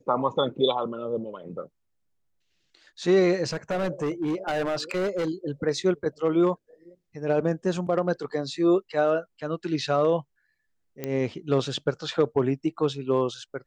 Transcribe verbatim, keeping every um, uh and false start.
estamos tranquilos al menos de momento. Sí, exactamente. Y además que el, el precio del petróleo generalmente es un barómetro que han sido, que, ha, que han utilizado eh, los expertos geopolíticos y los expertos